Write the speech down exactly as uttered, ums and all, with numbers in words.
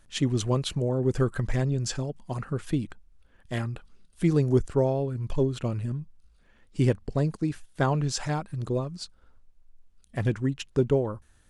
She was once more, with her companion's help, on her feet, and, feeling withdrawal imposed on him, he had blankly found his hat and gloves, and had reached the door.